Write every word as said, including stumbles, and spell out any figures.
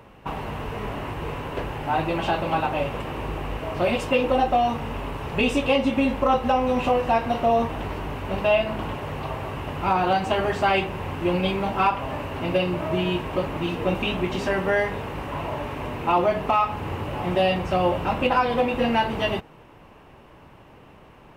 Para di masyadong malaki. So, in-explain ko na to. Basic N G build prod lang yung shortcut na to. And then, uh, run server side, yung name ng app. And then, the, the config, which is server. Uh, webpack. And then, so, ang pinakagagamitin natin dyan